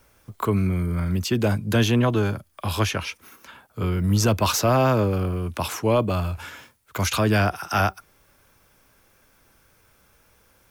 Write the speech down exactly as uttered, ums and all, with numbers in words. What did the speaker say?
comme un métier d'ingénieur de recherche. Euh, mis à part ça, euh, parfois, bah, quand je travaille à, à